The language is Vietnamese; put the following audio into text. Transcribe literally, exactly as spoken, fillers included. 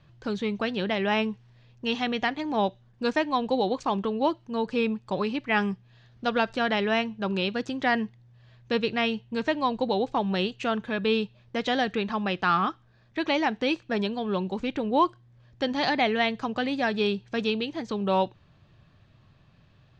thường xuyên quấy nhiễu Đài Loan. Ngày hai mươi tám tháng một, người phát ngôn của Bộ Quốc phòng Trung Quốc Ngô Kim cũng uy hiếp rằng độc lập cho Đài Loan đồng nghĩa với chiến tranh. Về việc này, người phát ngôn của Bộ Quốc phòng Mỹ John Kirby đã trả lời truyền thông bày tỏ rất lấy làm tiếc về những ngôn luận của phía Trung Quốc. Tình thế ở Đài Loan không có lý do gì phải diễn biến thành xung đột.